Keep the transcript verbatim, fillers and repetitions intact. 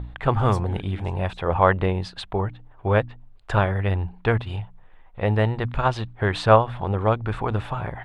come home in the evening after a hard day's sport, wet, tired, and dirty, and then deposit herself on the rug before the fire.